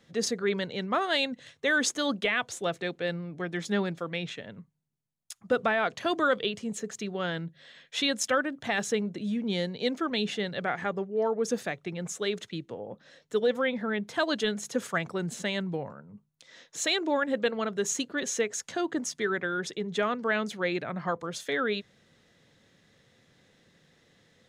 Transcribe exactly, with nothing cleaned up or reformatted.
disagreement in mind, there are still gaps left open where there's no information. But by October of eighteen sixty-one, she had started passing the Union information about how the war was affecting enslaved people, delivering her intelligence to Franklin Sanborn. Sanborn had been one of the Secret Six co-conspirators in John Brown's raid on Harper's Ferry.